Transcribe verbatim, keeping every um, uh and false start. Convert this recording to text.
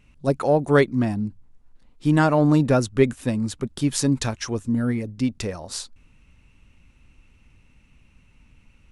Like all great men, he not only does big things but keeps in touch with myriad details.